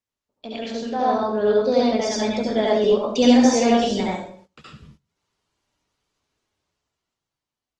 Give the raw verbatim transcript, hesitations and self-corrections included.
El resultado, producto del pensamiento creativo, tiende a ser original.